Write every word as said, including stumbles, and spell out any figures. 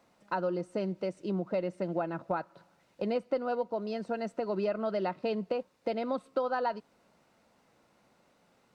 adolescentes y mujeres en Guanajuato. En este nuevo comienzo, en este gobierno de la gente, tenemos toda la